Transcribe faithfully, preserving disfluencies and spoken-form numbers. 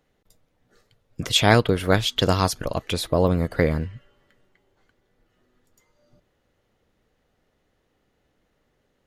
The child was rushed to the hospital after swallowing a crayon.